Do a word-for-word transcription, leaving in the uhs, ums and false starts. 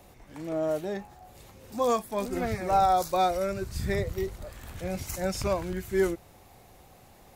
Nah, they motherfuckers slide by undetected and, and something, you feel me?